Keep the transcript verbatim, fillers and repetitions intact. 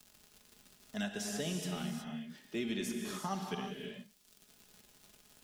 And at the same time, David is confident